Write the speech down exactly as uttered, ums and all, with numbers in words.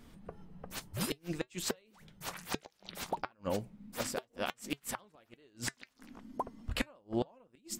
thing that you say. I don't know. It sounds like it is. Look at a lot of these